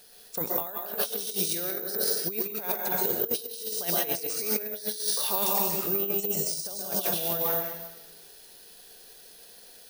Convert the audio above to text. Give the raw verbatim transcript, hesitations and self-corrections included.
From our kitchen to yours, we've crafted delicious plant-based creamers, coffee, greens, and so much more.